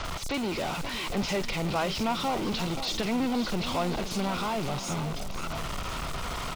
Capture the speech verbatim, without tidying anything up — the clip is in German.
Billiger, enthält keinen Weichmacher und unterliegt strengeren Kontrollen als Mineralwasser.